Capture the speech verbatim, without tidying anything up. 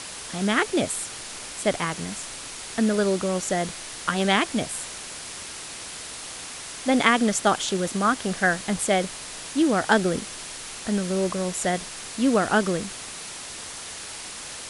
"I am Agnes," said Agnes, and the little girl said, "I am Agnes." Then Agnes thought she was mocking her and said, "You are ugly," and the little girl said, "You are ugly."